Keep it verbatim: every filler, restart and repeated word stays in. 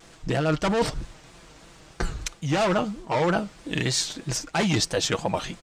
Deja el altavoz y ahora, ahora, es, es, ahí está ese ojo mágico.